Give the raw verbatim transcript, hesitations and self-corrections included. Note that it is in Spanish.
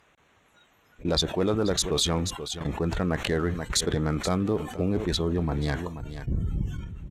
Las secuelas de la explosión encuentran a Kerry experimentando un episodio maníaco.